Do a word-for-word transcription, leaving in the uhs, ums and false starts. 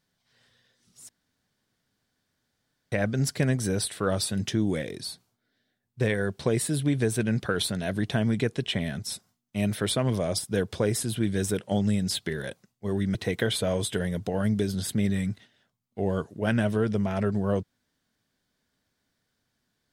Cabins can exist for us in two ways. They're places we visit in person every time we get the chance, and for some of us, they're places we visit only in spirit, where we may take ourselves during a boring business meeting or whenever the modern world